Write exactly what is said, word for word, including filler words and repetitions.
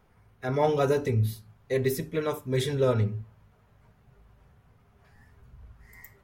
among other things, a discipline of machine learning.